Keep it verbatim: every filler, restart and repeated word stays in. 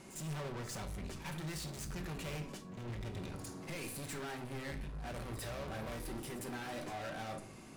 See how it works out for you. After this, you just click OK, and you're good to go. Hey, Future Ryan here at a hotel. My wife and kids and I are out